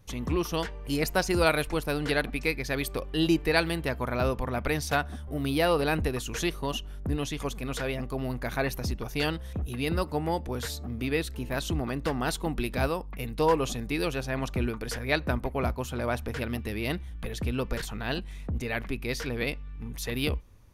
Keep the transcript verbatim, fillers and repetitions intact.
incluso, y esta ha sido la respuesta de un Gerard Piqué que se ha visto literalmente acorralado por la prensa, humillado delante de sus hijos, de unos hijos que no sabían cómo encajar esta situación, y viendo cómo pues vives quizás su momento más complicado en todos los sentidos. Ya sabemos que en lo empresarial tampoco la cosa le va especialmente bien, pero es que en lo personal Gerard Piqué se le ve serio,